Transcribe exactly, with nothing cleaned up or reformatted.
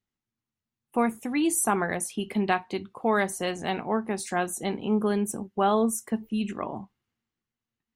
For three summers he conducted choruses and orchestras in England's Wells Cathedral.